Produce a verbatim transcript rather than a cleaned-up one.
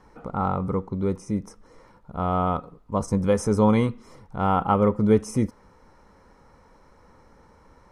a v roku dvetisíc a vlastne dve sezóny a, a v roku dvetisíc